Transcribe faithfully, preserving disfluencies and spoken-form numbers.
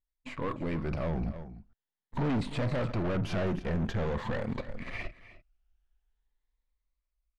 shortwave at home, please check out the website and tell a friend.